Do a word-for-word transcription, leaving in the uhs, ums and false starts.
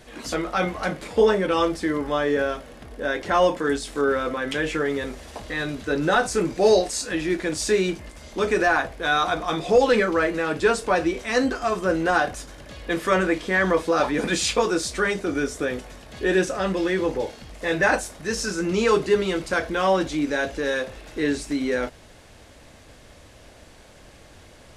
I'm, I'm, I'm pulling it onto my uh, uh, calipers for uh, my measuring, and, and the nuts and bolts, as you can see, look at that. Uh, I'm, I'm holding it right now just by the end of the nut in front of the camera, Flavio, to show the strength of this thing. It is unbelievable. And that's, this is a neodymium technology that uh, is the uh,